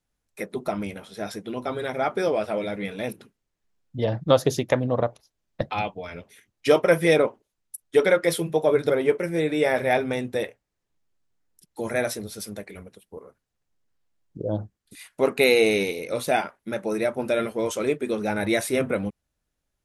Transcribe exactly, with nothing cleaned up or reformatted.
que tú caminas. O sea, si tú no caminas rápido, vas a volar bien lento. Ya, no, es que sí, camino rápido. Ah, bueno. Yo prefiero, yo creo que es un poco abierto, pero yo preferiría realmente correr a ciento sesenta kilómetros por hora. Ya. Porque, o sea, me podría apuntar en los Juegos Olímpicos, ganaría siempre.